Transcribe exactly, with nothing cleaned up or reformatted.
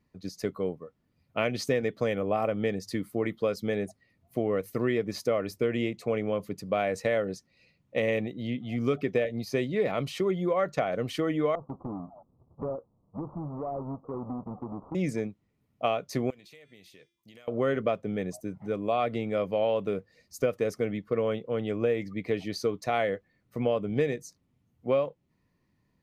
just took over. I understand they're playing a lot of minutes too, forty plus minutes for three of the starters, thirty-eight twenty-one for Tobias Harris. And you, you look at that and you say, yeah, I'm sure you are tired. I'm sure you are fatigued. But this is why you play deep into the season uh, to win a championship. You're not worried about the minutes, the, the logging of all the stuff that's going to be put on, on your legs because you're so tired from all the minutes. Well,